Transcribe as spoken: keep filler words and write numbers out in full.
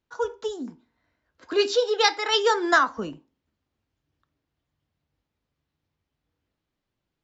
Нахуй ты! Включи девятый район нахуй!